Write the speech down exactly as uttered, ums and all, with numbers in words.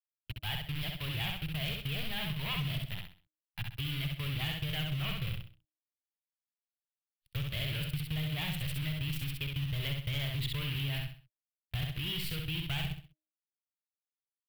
Υπάρχει μια φωλιά που θα έχει ένα αυγό μέσα. Αυτή είναι φωλιά κεραυνότο. Στο τέλος της πλαγιάς θα συναντήσεις και την τελευταία δυσκολία. Θα πεις ότι υπάρχει